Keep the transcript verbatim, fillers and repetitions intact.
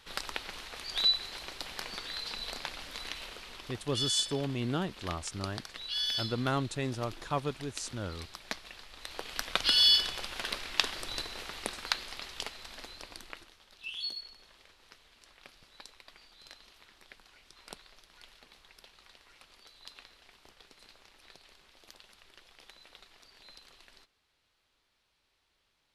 It was a stormy night last night, and the mountains are covered with snow.